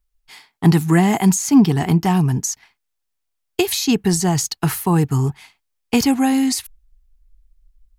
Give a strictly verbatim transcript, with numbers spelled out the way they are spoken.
and of rare and singular endowments. If she possessed a foible, it arose